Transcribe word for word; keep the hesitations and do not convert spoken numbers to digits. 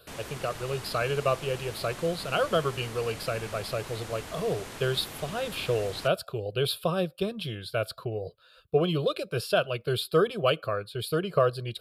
I think got really excited about the idea of cycles. And I remember being really excited by cycles of like, oh, there's five Shoals. That's cool. There's five Genjus. That's cool. But when you look at this set, like there's thirty white cards. There's thirty cards in each